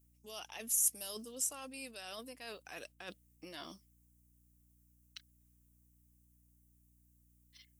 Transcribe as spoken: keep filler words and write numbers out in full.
Well, I've smelled the wasabi, but I don't think I, I, I no.